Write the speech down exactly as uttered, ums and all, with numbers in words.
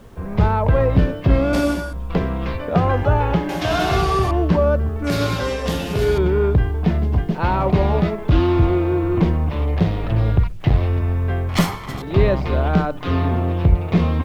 My way is through, 'cause I know what truth is true. I won't do. Yes, I do.